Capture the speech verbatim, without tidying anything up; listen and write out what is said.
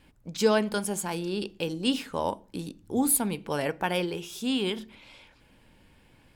yo entonces ahí elijo y uso mi poder para elegir